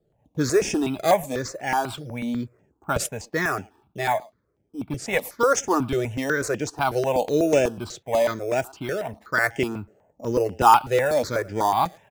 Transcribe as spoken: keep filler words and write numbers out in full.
positioning of this as we press this down. Now, you can see at first what I'm doing here is I just have a little OLED display on the left here. I'm tracking a little dot there as I draw.